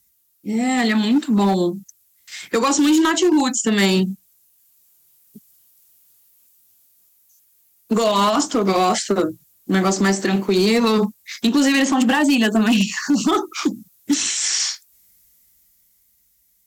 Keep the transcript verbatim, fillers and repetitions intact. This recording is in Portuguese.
É, ele é muito bom. Eu gosto muito de Nat Roots também. Gosto, gosto. Um negócio mais tranquilo. Inclusive, eles são de Brasília também.